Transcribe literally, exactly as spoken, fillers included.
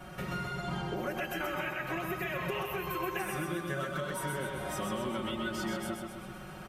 俺たちの生まれたこの世界をどうするつもりだ。全て破壊する。その方がみんな幸せ。